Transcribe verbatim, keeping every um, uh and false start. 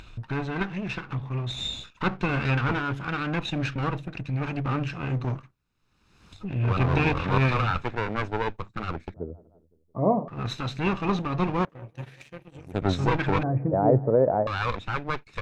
كذا، لا هي شقة وخلاص. حتى يعني أنا أنا عن نفسي مش معارض فكرة إن الواحد يبقى عنده شقة إيجار آه، في بداية وانا انا حياة. على فكره الناس بدات تقتنع بالفكره ده. اه أصل أصل هي خلاص بقى ده الواقع، أنت شايف الظروف الاقتصادية اللي بالظبط إحنا عايشين يعني عايز فيها. تغير عايز- مش عاجبك